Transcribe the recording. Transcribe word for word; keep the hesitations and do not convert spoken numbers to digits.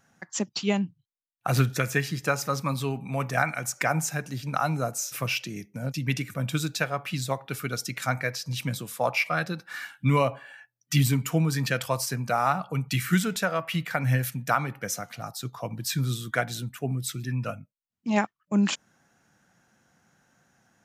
akzeptieren? Also tatsächlich das, was man so modern als ganzheitlichen Ansatz versteht. Ne? Die medikamentöse Therapie sorgt dafür, dass die Krankheit nicht mehr so fortschreitet. Nur die Symptome sind ja trotzdem da und die Physiotherapie kann helfen, damit besser klarzukommen, beziehungsweise sogar die Symptome zu lindern. Ja, und